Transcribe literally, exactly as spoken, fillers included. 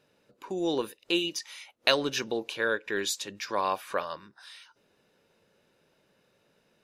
pool of eight eligible characters to draw from.